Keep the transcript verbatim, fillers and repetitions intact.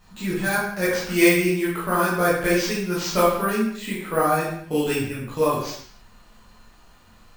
"Do you have expiated your crime by facing the suffering?" she cried, holding him close.